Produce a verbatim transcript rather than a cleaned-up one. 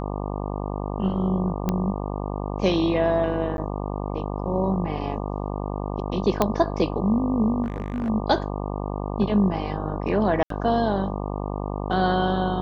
Ừm, thì, ờ, thì cô mà, kiểu, chị không thích thì cũng cũng ít, nhưng mà, kiểu, hồi đó có, ờ